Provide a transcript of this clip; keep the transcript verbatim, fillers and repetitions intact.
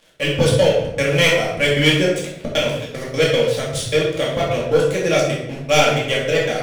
El Postón, Perneta, Reviviente del Campano, El Rodeo, San José del Campano, Bosque de la Circunvalar, Villa Andrea,